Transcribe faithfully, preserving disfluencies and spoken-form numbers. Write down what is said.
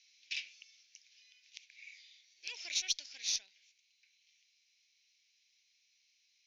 Ну, хорошо, что хорошо.